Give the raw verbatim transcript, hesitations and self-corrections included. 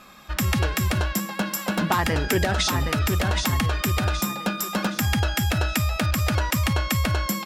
Badal Production. Badal Production.